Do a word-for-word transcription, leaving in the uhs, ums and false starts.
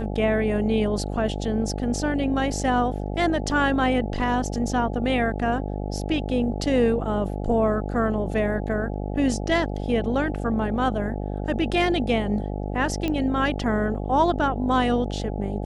of Gary O'Neill's questions concerning myself and the time I had passed in South America, speaking, too, of poor Colonel Vereker, whose death he had learnt from my mother, I began again, asking in my turn all about my old shipmates.